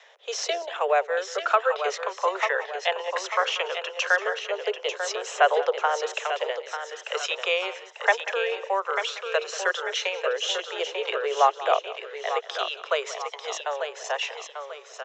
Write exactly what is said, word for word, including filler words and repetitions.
He soon, however, recovered his composure, and an expression of determined malignancy settled upon his countenance, as he gave peremptory orders that a certain chamber should be immediately locked up, and the key placed in his own possession.